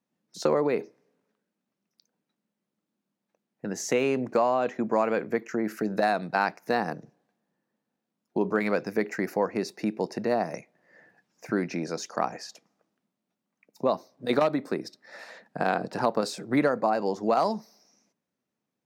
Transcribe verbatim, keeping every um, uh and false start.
So are we. And the same God who brought about victory for them back then will bring about the victory for his people today through Jesus Christ. Well, may God be pleased uh, to help us read our Bibles well